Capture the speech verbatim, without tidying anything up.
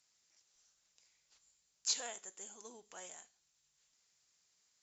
че это ты глупая